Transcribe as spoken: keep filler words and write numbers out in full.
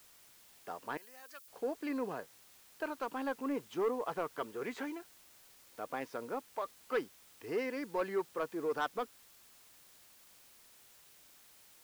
तपाईले आज खोप लिनु भयो तर तपाईलाई कुनै ज्वरो अथवा कमजोरी छैन। तपाईसँग पक्कै धेरै बलियो प्रतिरोधात्मक